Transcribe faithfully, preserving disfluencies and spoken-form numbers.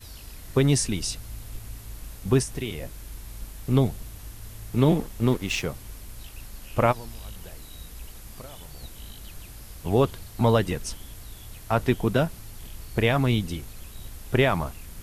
Понеслись. Быстрее. Ну, ну, ну еще. Правому отдай. Правому. Вот, молодец. А ты куда? Прямо иди. Прямо.